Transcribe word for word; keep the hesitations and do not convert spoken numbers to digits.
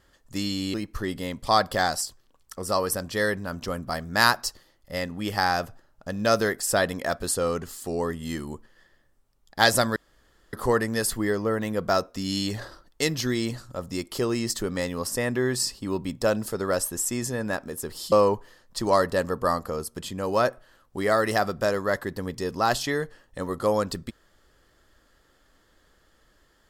the pregame podcast. As always, I'm Jared, and I'm joined by Matt, and we have another exciting episode for you. As I'm recording this, we are learning about the injury of the Achilles to Emmanuel Sanders. He will be done for the rest of the season, and that makes a huge blow to our Denver Broncos. But you know what? We already have a better record than we did last year, and we're going to be